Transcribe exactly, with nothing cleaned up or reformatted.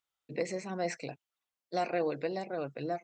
Es esa mezcla. La revuelves, la revuelves, la